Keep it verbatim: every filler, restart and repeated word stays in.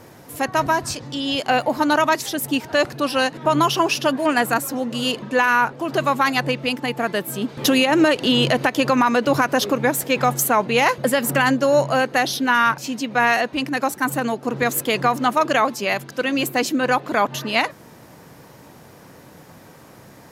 fetować i uhonorować wszystkich tych, którzy ponoszą szczególne zasługi dla kultywowania tej pięknej tradycji. Czujemy i takiego mamy ducha też Kurpiowskiego w sobie, ze względu też na siedzibę pięknego skansenu Kurpiowskiego w Nowogrodzie, w którym jesteśmy rok rocznie.